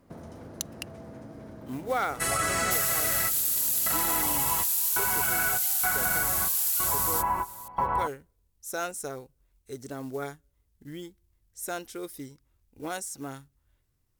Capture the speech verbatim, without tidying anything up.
Mboa a wɔaka gyata, ɔbɔ, ɔkɔr, sansaw, egyinamboa, wi, santrophy, nwansema.